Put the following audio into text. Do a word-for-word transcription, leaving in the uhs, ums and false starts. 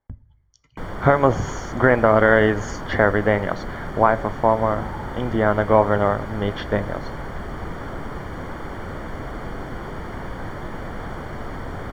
Herman's granddaughter is Cherry Daniels, wife of former Indiana Governor Mitch Daniels.